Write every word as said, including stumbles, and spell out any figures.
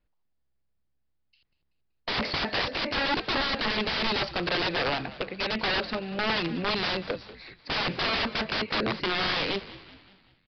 Los controles de aduana, porque aquí en Ecuador son muy, muy lentos. Son todos los paquetes y